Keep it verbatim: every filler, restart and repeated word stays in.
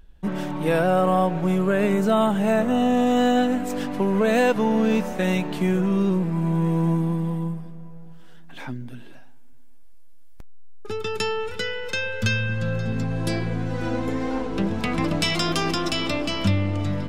Ya Rab, we raise our hands, forever we thank you. Alhamdulillah.